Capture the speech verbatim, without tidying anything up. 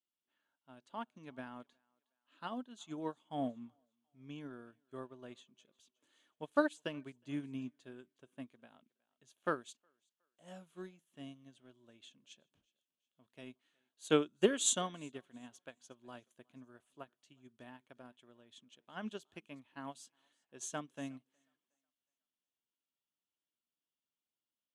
uh, talking about how does your home mirror your relationships? Well, first thing we do need to, to think about is first, everything is relationship, okay? So there's so many different aspects of life that can reflect to you back about your relationship. I'm just picking house as something